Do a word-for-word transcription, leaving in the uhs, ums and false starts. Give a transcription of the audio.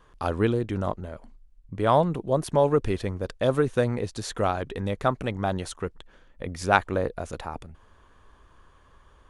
I really do not know. Beyond once more repeating that everything is described in the accompanying manuscript exactly as it happened.